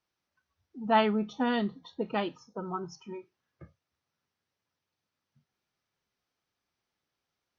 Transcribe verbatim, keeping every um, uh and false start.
They returned to the gates of the monastery.